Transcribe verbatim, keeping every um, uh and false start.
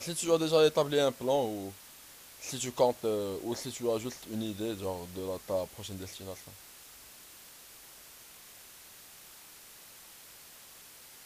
Si tu as déjà établi un plan ou si tu comptes euh, ou si tu as juste une idée genre de la, ta prochaine destination.